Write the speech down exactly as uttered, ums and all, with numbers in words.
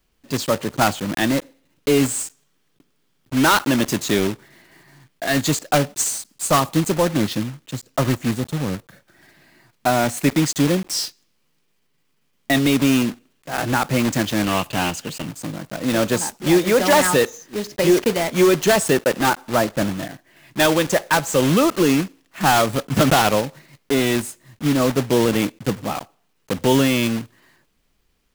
Disrupt Your Classroom, and it is not limited to uh, just a s- soft insubordination, just a refusal to work, a sleeping student, and maybe uh, not paying attention and off task or something, something like that. You know, just yeah, you, you address it. Your space you, cadet. You address it, but not right then and there. Now, when to absolutely have the battle is, you know, the bullying, the wow, the bullying,